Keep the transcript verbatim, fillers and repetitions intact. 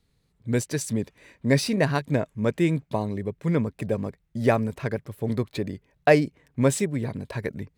Mister Smith, ꯉꯁꯤ ꯅꯍꯥꯛꯅ ꯃꯇꯦꯡ ꯄꯥꯡꯂꯤꯕ ꯄꯨꯝꯅꯃꯛꯀꯤꯗꯃꯛ ꯌꯥꯝꯅ ꯊꯥꯒꯠꯄ ꯐꯣꯡꯗꯣꯛꯆꯔꯤ꯫ ꯑꯩ ꯃꯁꯤꯕꯨ ꯌꯥꯝꯅ ꯊꯥꯒꯠꯂꯤ!